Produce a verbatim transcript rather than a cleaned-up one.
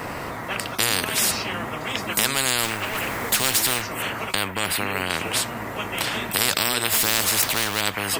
Eminem, Twista, and Busta Rhymes. They are the fastest three rappers